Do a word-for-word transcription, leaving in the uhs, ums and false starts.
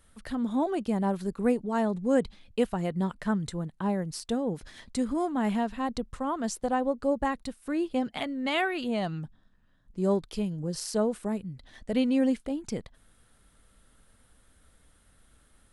have come home again out of the great wild wood, if I had not come to an iron stove, to whom I have had to promise that I will go back to free him and marry him." The old king was so frightened that he nearly fainted.